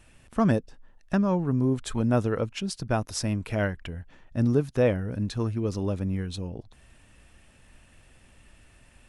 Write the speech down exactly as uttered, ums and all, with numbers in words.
From it, Emo removed to another of just about the same character, and lived there until he was eleven years old.